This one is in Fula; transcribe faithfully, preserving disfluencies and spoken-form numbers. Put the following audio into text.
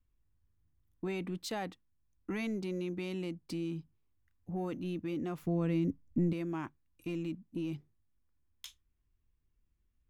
Weedu Chad rendini be leddi hooɗiiɓe nafoore ndema e liɗɗi en.